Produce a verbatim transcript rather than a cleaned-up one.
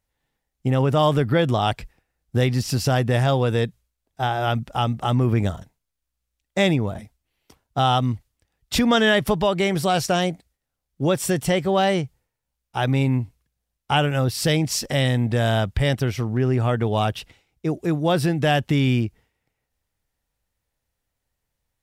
You know, with all the gridlock, they just decide to hell with it. Uh, I'm I'm I'm moving on. Anyway, um, two Monday Night Football games last night. What's the takeaway? I mean, I don't know. Saints and uh, Panthers were really hard to watch. It it wasn't that the